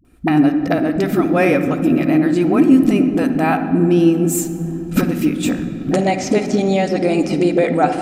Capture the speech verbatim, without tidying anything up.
and a, and a different way of looking at energy. What do you think that that means for the future? The next fifteen years are going to be a bit rough.